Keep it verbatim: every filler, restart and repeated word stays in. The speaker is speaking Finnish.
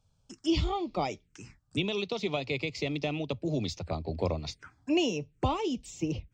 Ihan kaikki. Niin meillä oli tosi vaikea keksiä mitään muuta puhumistakaan kuin koronasta. Niin, paitsi